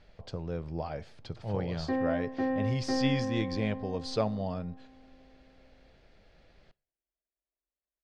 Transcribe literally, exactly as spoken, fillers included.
to live life to the fullest, oh, yeah. right? And he sees the example of someone